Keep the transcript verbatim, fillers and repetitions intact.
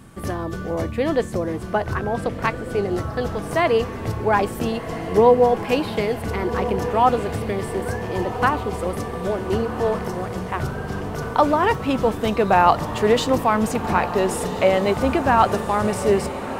or adrenal disorders, but I'm also practicing in the clinical setting where I see real-world patients and I can draw those experiences in the classroom, so it's more meaningful and more impactful. A lot of people think about traditional pharmacy practice and they think about the pharmacist